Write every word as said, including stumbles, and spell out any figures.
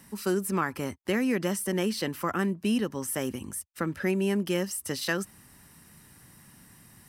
Foods Market. They're your destination for unbeatable savings, from premium gifts to shows.